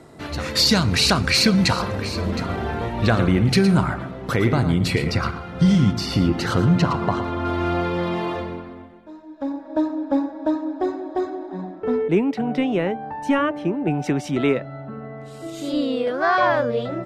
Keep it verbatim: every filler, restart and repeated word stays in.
向上生长，让林真儿陪伴您全家一起成长吧。灵城真言家庭灵修系列，喜乐灵